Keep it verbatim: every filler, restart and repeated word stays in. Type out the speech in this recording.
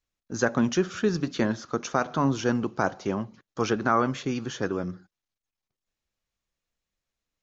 "Zakończywszy zwycięsko czwartą z rzędu partię, pożegnałem się i wyszedłem."